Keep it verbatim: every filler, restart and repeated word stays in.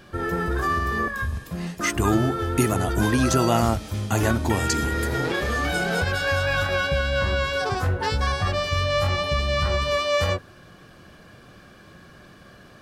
Čtou Ivana Uhlířová a Jan Kolařík.